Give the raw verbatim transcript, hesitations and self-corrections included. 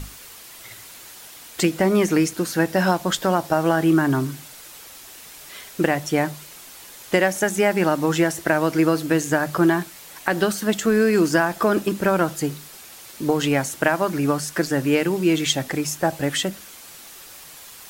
Čítanie z listu svätého apoštola Pavla Rimanom. Bratia, teraz sa zjavila Božia spravodlivosť bez zákona a dosvedčujú ju zákon i proroci. Božia spravodlivosť skrze vieru v Ježiša Krista pre všetkých.